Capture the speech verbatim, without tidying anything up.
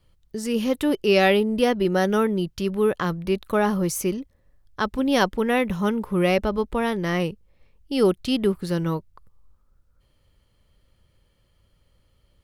যিহেতু air India বিমানৰ নীতিবোৰ আপডে'ট কৰা হৈছিল, আপুনি আপোনাৰ ধন ঘূৰাই পাব পৰা নাই। ই অতি দুখজনক।